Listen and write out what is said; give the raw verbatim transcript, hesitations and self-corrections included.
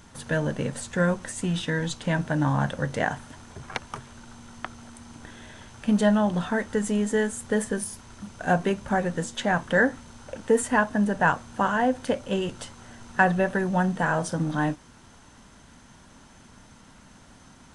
possibility of stroke, seizures, tamponade, or death. Congenital heart diseases, this is a big part of this chapter. This happens about five to eight out of every one thousand live